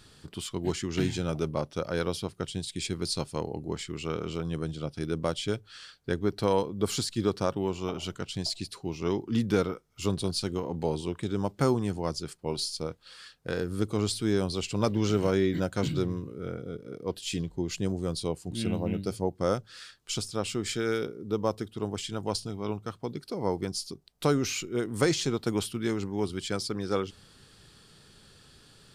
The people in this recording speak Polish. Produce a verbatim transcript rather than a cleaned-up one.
Tusk ogłosił, że idzie na debatę, a Jarosław Kaczyński się wycofał, ogłosił, że, że nie będzie na tej debacie. Jakby to do wszystkich dotarło, że, że Kaczyński tchórzył. Lider rządzącego obozu, kiedy ma pełnię władzy w Polsce, wykorzystuje ją zresztą, nadużywa jej na każdym odcinku, już nie mówiąc o funkcjonowaniu mm-hmm. T V P, przestraszył się debaty, którą właściwie na własnych warunkach podyktował, więc to, to już, wejście do tego studia już było zwycięstwem, niezależnie